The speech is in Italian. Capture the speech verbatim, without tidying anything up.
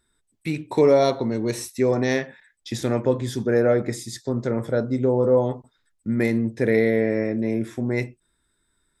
piccola come questione, ci sono pochi supereroi che si scontrano fra di loro, mentre nei fumetti